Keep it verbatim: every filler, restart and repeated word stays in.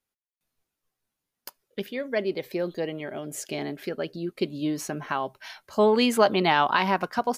If you're ready to feel good in your own skin and feel like you could use some help, please let me know. I have a couple